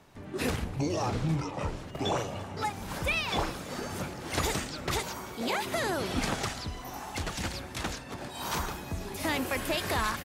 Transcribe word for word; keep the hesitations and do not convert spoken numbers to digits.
Let's dance! Yahoo! Time for takeoff.